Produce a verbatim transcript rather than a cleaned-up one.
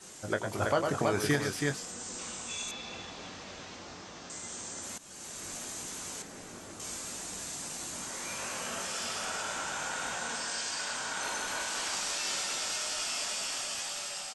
La contraparte, como decías, decías.